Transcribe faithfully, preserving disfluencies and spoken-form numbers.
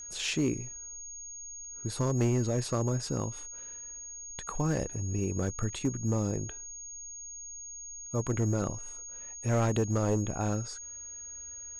It's she, who saw me as I saw myself, to quiet in me my perturbed mind, opened her mouth, ere I did mind to ask,